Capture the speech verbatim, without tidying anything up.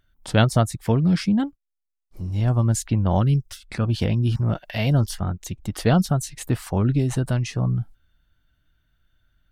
zweiundzwanzig Folgen erschienen. Ja, wenn man es genau nimmt, glaube ich eigentlich nur einundzwanzig. Die zweiundzwanzigste Folge ist ja dann schon